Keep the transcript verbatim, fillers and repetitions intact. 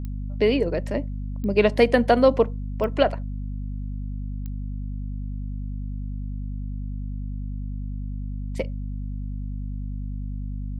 pedido, ¿cachai? Como que lo está intentando por, por plata. Sí.